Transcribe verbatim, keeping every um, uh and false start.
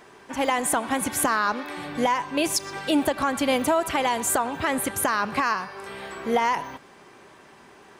Thailand สองพันสิบสามและ Miss Intercontinental Thailand สองพันสิบสามค่ะและ